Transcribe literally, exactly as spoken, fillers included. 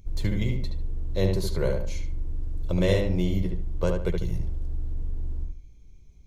To eat and to scratch, a man need but begin.